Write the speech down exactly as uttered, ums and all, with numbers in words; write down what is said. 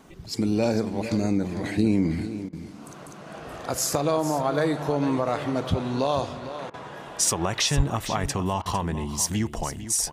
بسم الله الرحمن الرحيم. السلام عليكم ورحمة الله. Selection of Ayatollah Khamenei's viewpoints.